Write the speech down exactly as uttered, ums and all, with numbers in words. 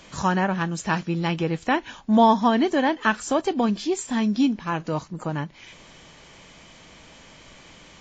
خانه رو هنوز تحویل نگرفتن، ماهانه دارن اقساط بانکی سنگین پرداخت میکنن.